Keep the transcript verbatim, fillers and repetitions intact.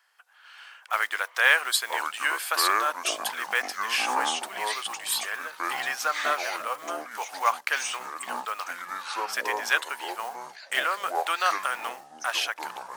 Avec de la terre, le Seigneur Avec Dieu façonna terre, toutes les bêtes des champs et tous les oiseaux du ciel, et il les amena vers l'homme pour voir quel nom il en donnerait. C'étaient des êtres vivants, et l'homme donna un nom à chacun.